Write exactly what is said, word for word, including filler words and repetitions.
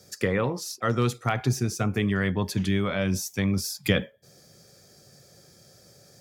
scales. Are those practices something you're able to do as things get